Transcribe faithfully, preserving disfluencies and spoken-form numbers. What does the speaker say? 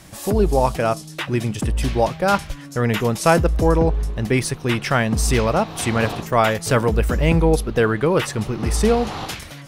fully block it up, leaving just a two block gap. They're going to go inside the portal and basically try and seal it up. So you might have to try several different angles, but there we go, it's completely sealed.